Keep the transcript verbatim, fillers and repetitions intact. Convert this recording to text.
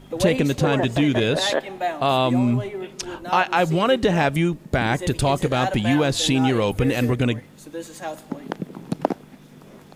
taking the time to do this. Um, I, I wanted to have you back to talk about the U S Senior Open, and we're going to... So this is how it's played.